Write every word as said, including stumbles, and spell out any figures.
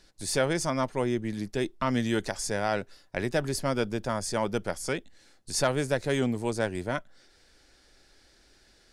du service en employabilité en milieu carcéral à l'établissement de détention de Percé, du service d'accueil aux nouveaux arrivants,